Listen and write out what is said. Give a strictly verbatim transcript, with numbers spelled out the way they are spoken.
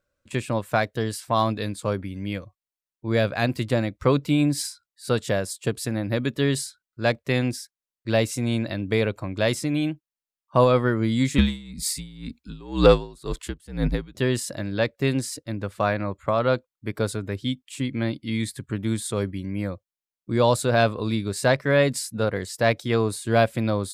nutritional factors found in soybean meal. We have antigenic proteins such as trypsin inhibitors, lectins, glycine, and beta-conglycine. However, we usually see low levels of trypsin inhibitors and lectins in the final product because of the heat treatment used to produce soybean meal. We also have oligosaccharides that are stachyose, raffinose,